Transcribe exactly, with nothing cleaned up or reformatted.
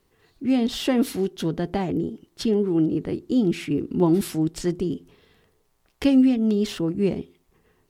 愿顺服主的带领，进入你的应许蒙福之地，更愿你所愿